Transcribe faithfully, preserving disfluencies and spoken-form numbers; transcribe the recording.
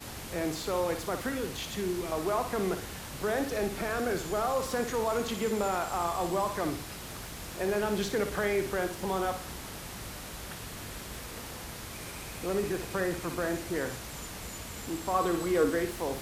And so it's my privilege to uh, welcome Brent and Pam as well. Central, why don't you give them a, a, a welcome? And then I'm just going to pray. Brent, come on up. Let me just pray for Brent here. And Father, we are grateful